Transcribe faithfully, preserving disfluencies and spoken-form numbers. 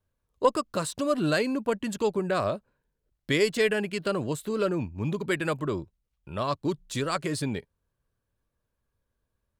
ఒక కస్టమర్ లైన్ను పట్టించుకోకుండా, పే చేయడానికి తన వస్తువులను ముందుకు పెట్టినప్పుడు నాకు చిరాకేసింది.